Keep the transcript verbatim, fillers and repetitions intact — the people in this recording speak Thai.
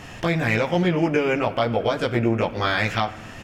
ไปไหนเราก็ไม่รู้เดินออกไปบอกว่าจะไปดูดอกไม้ครับ